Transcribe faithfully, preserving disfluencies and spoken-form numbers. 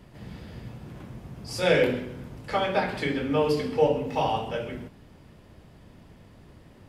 So, coming back to the most important part that we